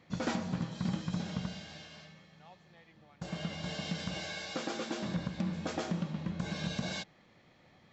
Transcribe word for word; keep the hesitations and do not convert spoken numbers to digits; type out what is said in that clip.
An alternating one.